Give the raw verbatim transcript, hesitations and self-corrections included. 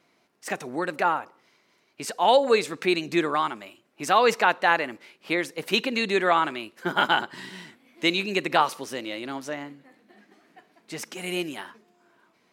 He's got the word of God. He's always repeating Deuteronomy. He's always got that in him. Here's, if he can do Deuteronomy, then you can get the Gospels in you. You know what I'm saying? Just get it in you.